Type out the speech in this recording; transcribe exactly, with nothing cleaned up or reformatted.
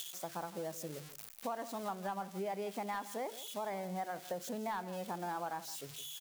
খারাপ হয়ে আসছিল। পরে শুনলাম যে আমার জিয়ারি এখানে আছে, পরে হেরাতে শুনে আমি এখানে আবার আসছি।